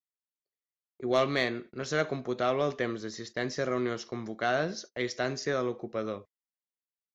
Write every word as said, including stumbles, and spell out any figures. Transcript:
Igualment, no serà computable el temps d'assistència a reunions convocades a instància de l'ocupador.